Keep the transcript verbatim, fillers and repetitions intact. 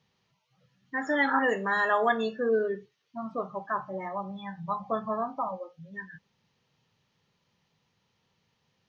นักแสดงคนอื่นมาแล้ววันนี้คือบางส่วนเขากลับไปแล้วอะเมี่ยงบางคนเขาต้องต่อวันนี้อะ